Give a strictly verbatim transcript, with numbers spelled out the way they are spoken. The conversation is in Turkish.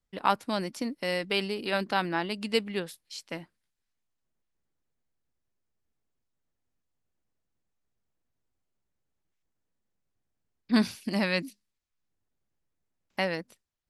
atman için e, belli yöntemlerle gidebiliyorsun işte. Evet, evet.